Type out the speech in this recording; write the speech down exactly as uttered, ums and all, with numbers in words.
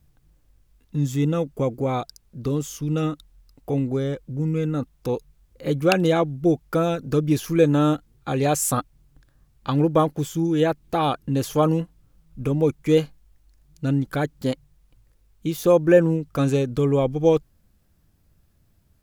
Nzoe na gwagwa don suna kongwɛ bunwe na tɔ ɛjua nɛ abo kã dɔ bie su lɛ na alia sã aŋuro ba kusu ya ta nɛ sua nu dɔ mɔ cwɛ na nika cɛ isɔ blɛ nu kanzɛ dɔ lo abɔbɔ